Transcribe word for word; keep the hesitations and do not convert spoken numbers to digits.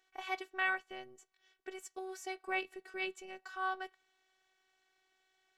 ahead of marathons, but it's also great for creating a calmer